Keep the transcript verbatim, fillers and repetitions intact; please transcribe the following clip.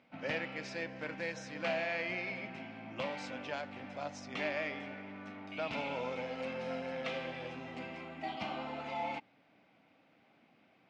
Perché se perdessi lei, lo so già che impazzirei d'amore.